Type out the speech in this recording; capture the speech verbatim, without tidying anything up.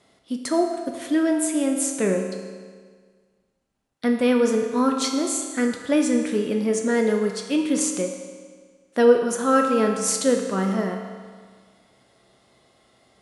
He talked with fluency and spirit, and there was an archness and pleasantry in his manner which interested, though it was hardly understood by her.